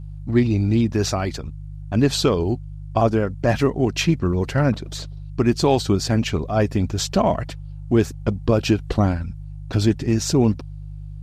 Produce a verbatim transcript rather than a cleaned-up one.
really need this item? And if so, are there better or cheaper alternatives? But it's also essential, I think, to start with a budget plan, because it is so important